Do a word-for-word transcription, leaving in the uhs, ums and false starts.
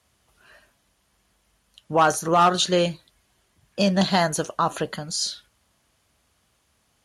was largely in the hands of Africans.